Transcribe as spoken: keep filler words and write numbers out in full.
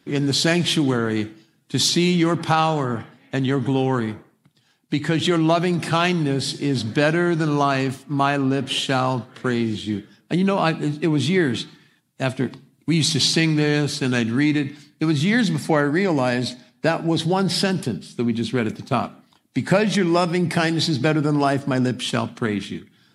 in the sanctuary to see your power and your glory. Because your loving kindness is better than life, my lips shall praise you. And you know, I, it was years after we used to sing this and I'd read it. It was years before I realized that was one sentence that we just read at the top. Because your loving kindness is better than life, my lips shall praise you.